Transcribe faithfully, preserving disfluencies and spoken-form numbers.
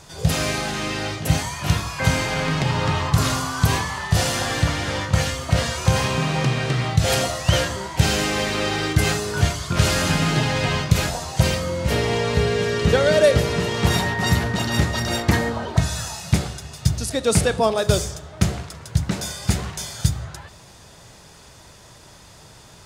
Get your step on like this.